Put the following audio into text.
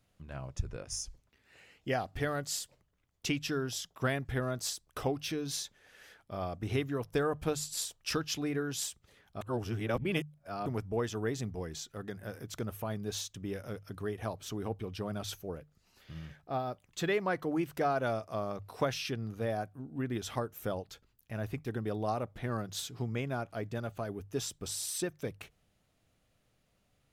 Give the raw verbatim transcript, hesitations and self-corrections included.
now to this. Yeah, parents, teachers, grandparents, coaches, uh, behavioral therapists, church leaders, uh, girls who hate mean it, uh, with boys or raising boys, are gonna, uh, it's going to find this to be a, a great help. So we hope you'll join us for it. Mm. Uh, today, Michael, we've got a, a question that really is heartfelt, and I think there are going to be a lot of parents who may not identify with this specific